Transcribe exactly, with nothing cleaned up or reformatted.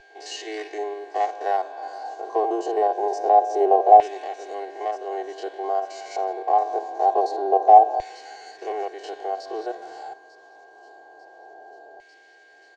Sílium, Accra, conducerea administrației locale, domnul primar, domnul viceprimar și așa mai departe, la Consiliul Local, domnilor viceprimar, scuze.